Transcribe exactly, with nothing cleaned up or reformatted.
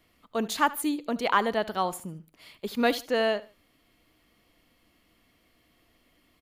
Und Schatzi und ihr alle da draußen, ich möchte